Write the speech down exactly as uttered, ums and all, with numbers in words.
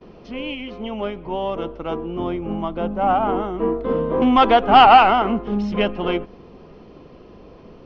Жизнью мой город родной Магадан, Магадан, светлый